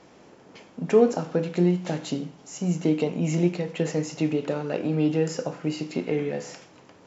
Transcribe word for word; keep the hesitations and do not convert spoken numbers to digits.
drones are particularly touchy since they can easily capture sensitive data like images of restricted areas